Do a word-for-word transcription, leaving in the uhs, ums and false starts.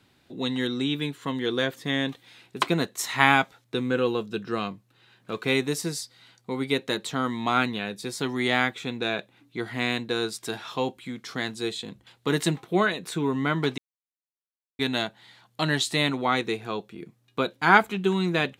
when you're leaving from your left hand, it's gonna tap the middle of the drum. Okay, this is where we get that term maña. It's just a reaction that your hand does to help you transition. But it's important to remember the you're gonna understand why they help you. But after doing that